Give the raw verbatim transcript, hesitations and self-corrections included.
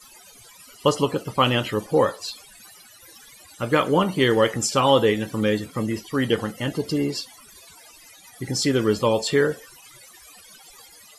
Let's look at the financial reports. I've got one here where I consolidate information from these three different entities. You can see the results here.